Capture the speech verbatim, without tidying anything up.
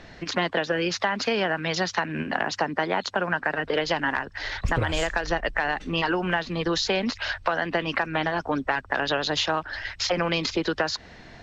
metres de distància i, a més, estan, estan tallats per una carretera general, de manera que, els, que ni alumnes ni docents poden tenir cap mena de contacte. Aleshores, això, sent un institut escolar,